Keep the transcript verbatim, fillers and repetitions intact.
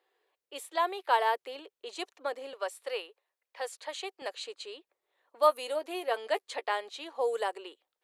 इस्लामी काळातील इजिप्तमधील वस्त्रे ठसठशीत नक्षीची व विरोधी रंगच्छटांची होऊ लागली.